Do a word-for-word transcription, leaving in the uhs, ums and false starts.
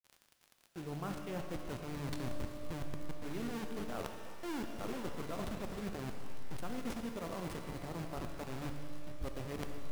lo más que afecta también es eso. Viendo los soldados, está bien, los soldados se sacrifican, y saben que ese trabajo se prepararon para, para proteger